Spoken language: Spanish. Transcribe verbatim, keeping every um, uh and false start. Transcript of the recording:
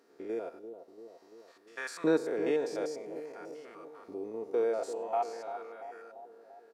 Es una experiencia significativa. Uno puede asomar